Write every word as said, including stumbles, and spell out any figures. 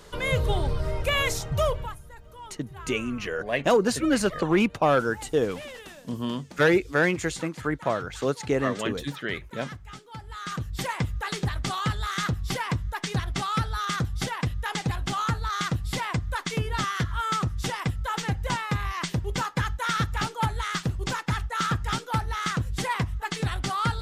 To danger. Like oh, this one danger. is a three-parter too. Mm-hmm. Very, very interesting three-parter. So let's get Part into one, it. One, two, three. Yep.